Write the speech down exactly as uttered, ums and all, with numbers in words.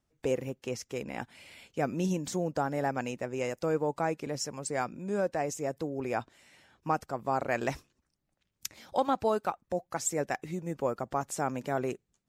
perhekeskeinen ja, ja mihin suuntaan elämä niitä vie ja toivoo kaikille semmoisia myötäisiä tuulia matkan varrelle. Oma poika pokkasi sieltä hymypoikapatsaa, mikä oli